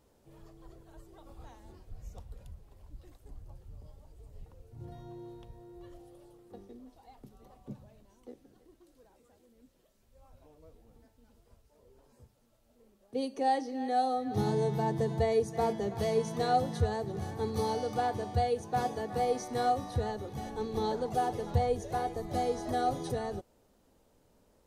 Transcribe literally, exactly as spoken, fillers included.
That's not fair. Sorry. Second. But I actually did that quick way now. Without telling him. Because you know I'm all about the bass, about the bass, no trouble. I'm all about the bass, about the bass, no trouble. I'm all about the bass, about the bass, no trouble.